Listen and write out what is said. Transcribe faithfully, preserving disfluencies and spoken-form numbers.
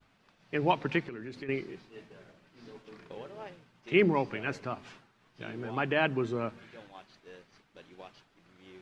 In what particular? Just any? Team roping, that's tough. Yeah, I mean, my dad was a.